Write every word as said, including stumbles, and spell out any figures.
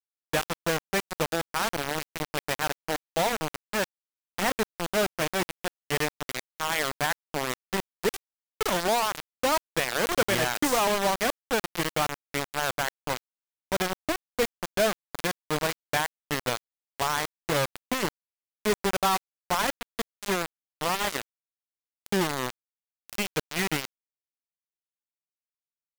that was their thing the whole time. It always seemed like they had a cold ball in the head. I had this remote, I know you couldn't get into the entire backstory. There's a lot of stuff there. It would have been yes. a two-hour long episode if you'd have gone into the entire backstory. But the important thing to note, and this relates back to the live show too, is that about five to six years prior to See the Beauty,